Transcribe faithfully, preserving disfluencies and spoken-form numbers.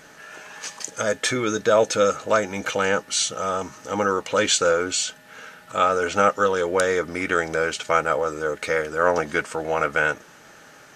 I had two of the Delta lightning clamps. Um, I'm going to replace those. Uh, there's not really a way of metering those to find out whether they're okay. They're only good for one event.